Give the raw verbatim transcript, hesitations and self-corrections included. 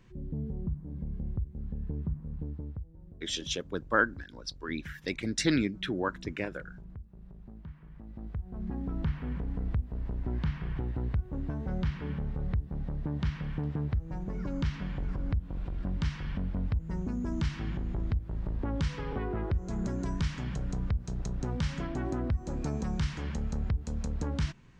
Relationship with Bergman was brief. They continued to work together.